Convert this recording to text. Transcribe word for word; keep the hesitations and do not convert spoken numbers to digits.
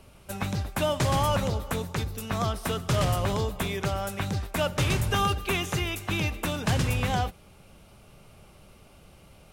गवारों को कितना सताओगी रानी, कभी तो किसी की दुल्हनिया